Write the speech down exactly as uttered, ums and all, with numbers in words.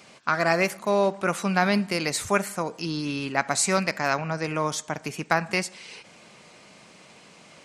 Agradezco profundamente el esfuerzo y la pasión de cada uno de los participantes